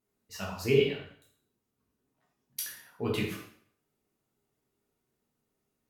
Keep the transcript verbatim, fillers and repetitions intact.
i San Jose igen. Och typ